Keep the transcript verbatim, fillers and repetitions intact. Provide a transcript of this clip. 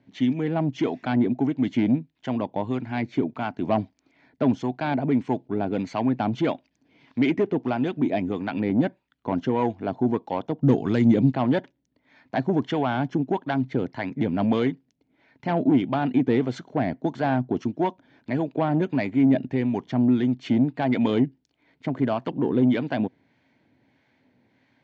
chín mươi lăm triệu ca nhiễm covid mười chín, trong đó có hơn hai triệu ca tử vong. Tổng số ca đã bình phục là gần sáu mươi tám triệu. Mỹ tiếp tục là nước bị ảnh hưởng nặng nề nhất, còn châu Âu là khu vực có tốc độ lây nhiễm cao nhất. Tại khu vực châu Á, Trung Quốc đang trở thành điểm nóng mới. Theo Ủy ban Y tế và Sức khỏe Quốc gia của Trung Quốc, ngày hôm qua nước này ghi nhận thêm một trăm lẻ chín ca nhiễm mới. Trong khi đó, tốc độ lây nhiễm tại một